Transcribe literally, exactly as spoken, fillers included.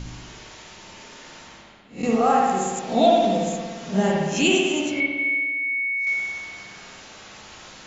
пилатес комплекс на десять